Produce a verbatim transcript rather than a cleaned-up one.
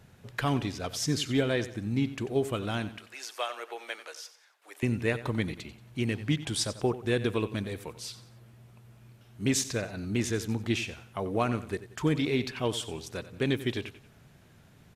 Counties have since realized the need to offer land to these vulnerable members within their community in a bid to support their development efforts. Mister and Missus Mugisha are one of the twenty-eight households that benefited